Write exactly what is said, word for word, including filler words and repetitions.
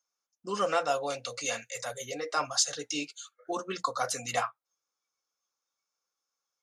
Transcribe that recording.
Lur ona dagoen tokian eta gehienetan baserritik hurbil kokatzen dira.